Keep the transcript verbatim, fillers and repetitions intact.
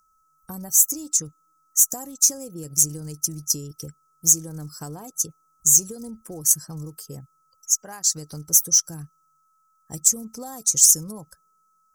А навстречу старый человек в зеленой тюбетейке, в зеленом халате, с зеленым посохом в руке. Спрашивает он пастушка: «О чем плачешь, сынок?»